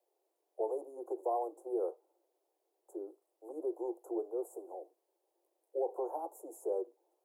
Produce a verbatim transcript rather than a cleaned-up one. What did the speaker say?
Or maybe you could volunteer to lead a group to a nursing home. Or perhaps, he said,